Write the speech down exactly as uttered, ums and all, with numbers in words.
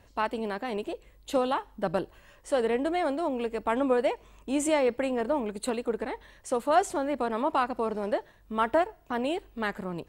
பார்த்தீங்கன்னாக்கா இன்றைக்கி சோலா தபல். ஸோ இது ரெண்டுமே வந்து உங்களுக்கு பண்ணும்பொழுதே ஈஸியாக எப்படிங்கிறத உங்களுக்கு சொல்லிக் கொடுக்குறேன். ஸோ ஃபர்ஸ்ட் வந்து இப்போ நம்ம பார்க்க போகிறது வந்து மட்டர் பன்னீர் மேக்ரோனி.